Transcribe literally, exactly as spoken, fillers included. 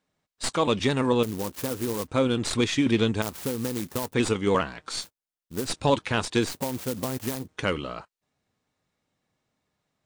Scholar General, and what does your opponents wish you didn't have so many copies of your axe? This podcast is sponsored by Jank Cola.